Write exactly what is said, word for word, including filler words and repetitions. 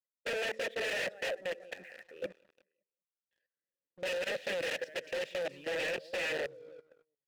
Managing expectations, you also